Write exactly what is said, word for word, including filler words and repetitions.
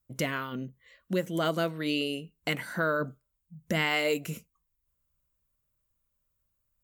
down with LaLaRi and her bag